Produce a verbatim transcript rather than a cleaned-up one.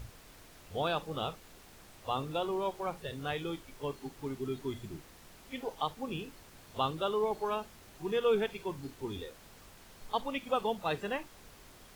মই আপোনাক বাংগালোৰৰ পৰা চেন্নাইলৈ টিকট বুক কৰিবলৈ কৈছিলোঁ, কিন্তু আপুনি বাংগালোৰৰ পৰা পুনেলৈহে টিকট বুক কৰিলে। আপুনি কিবা গম পাইছেনে?